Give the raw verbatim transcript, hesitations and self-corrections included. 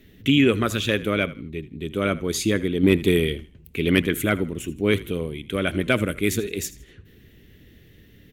más allá de toda la, de, de toda la poesía que le mete que le mete el Flaco, por supuesto, y todas las metáforas, que es, es